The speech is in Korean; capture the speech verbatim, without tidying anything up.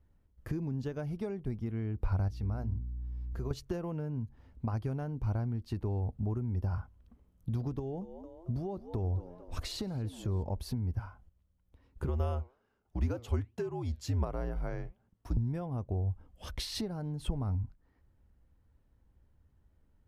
그 문제가 해결되기를 바라지만 그것이 때로는 막연한 바람일지도 모릅니다. 누구도 무엇도 확신할 수 없습니다. 그러나 우리가 절대로 잊지 말아야 할 분명하고 확실한 소망,